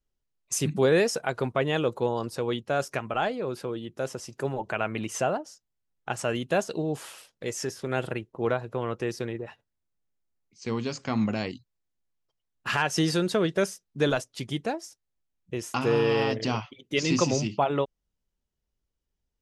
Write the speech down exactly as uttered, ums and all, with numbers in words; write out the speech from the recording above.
Si puedes, acompáñalo con cebollitas cambray o cebollitas así como caramelizadas, asaditas. Uf, esa es una ricura, como no te des una idea. Cebollas cambray. Ajá, sí, son cebollitas de las chiquitas, Ah, este, ya. y tienen Sí, sí, como un sí. palo.